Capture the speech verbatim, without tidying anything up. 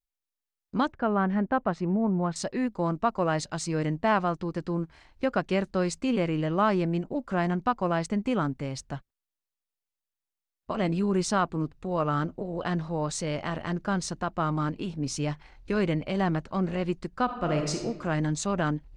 Matkallaan hän tapasi muun muassa Y K:n pakolaisasioiden päävaltuutetun, joka kertoi Stillerille laajemmin Ukrainan pakolaisten tilanteesta. Olen juuri saapunut Puolaan U N H C R N kanssa tapaamaan ihmisiä, joiden elämät on revitty kappaleiksi Ukrainan sodan